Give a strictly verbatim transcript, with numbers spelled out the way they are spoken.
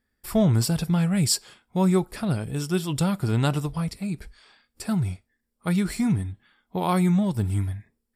form is that of my race, while your colour is a little darker than that of the white ape. Tell me, are you human, or are you more than human?"